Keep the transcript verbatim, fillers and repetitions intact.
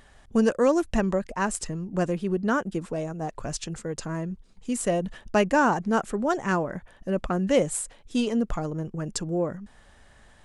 When the Earl of Pembroke asked him whether he would not give way on that question for a time, he said, "By God, not for one hour," and upon this he and the Parliament went to war.